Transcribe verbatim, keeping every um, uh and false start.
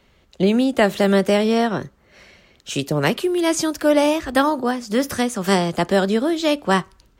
Limite ta flamme intérieure. Je suis ton accumulation de colère, d'angoisse, de stress, enfin, t'as peur du rejet, quoi.